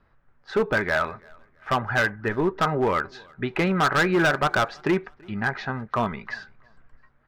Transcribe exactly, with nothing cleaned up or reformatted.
Supergirl, from her debut onwards, became a regular backup strip in Action Comics.